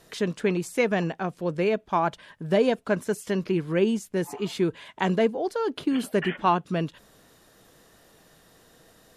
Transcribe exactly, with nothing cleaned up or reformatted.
Section twenty-seven, uh, for their part, they have consistently raised this issue, and they've also accused the department